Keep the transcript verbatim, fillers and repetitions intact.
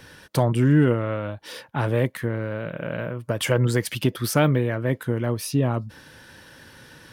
tendu euh, avec, euh, bah, tu vas nous expliquer tout ça, mais avec euh, là aussi un